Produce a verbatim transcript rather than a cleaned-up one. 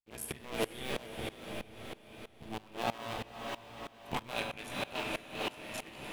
un estilo de vida, como una forma de presentarse, por así decirlo.